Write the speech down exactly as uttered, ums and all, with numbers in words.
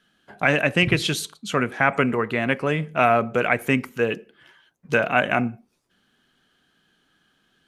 I, I think it's just sort of happened organically. Uh, but I think that the I, I'm